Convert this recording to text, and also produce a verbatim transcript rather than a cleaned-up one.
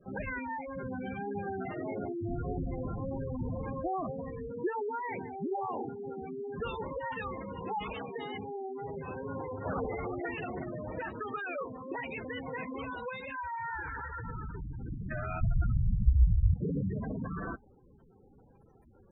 Whoa! No way! Whoa! Go get him! Pegasus! Get him! Special move! Pegasus takes the other way out!